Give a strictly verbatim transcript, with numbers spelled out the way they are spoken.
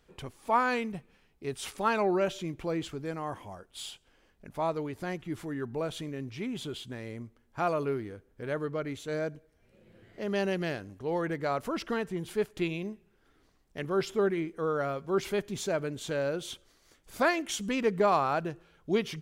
to find its final resting place within our hearts. And Father, we thank you for your blessing in Jesus' name. Hallelujah. And everybody said, amen, amen. Amen. Glory to God. First Corinthians fifteen and verse thirty or uh, verse fifty-seven says, "Thanks be to God, which